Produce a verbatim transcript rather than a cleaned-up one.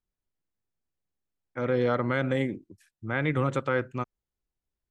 अरे यार मैं नहीं मैं नहीं ढूंढना चाहता इतना।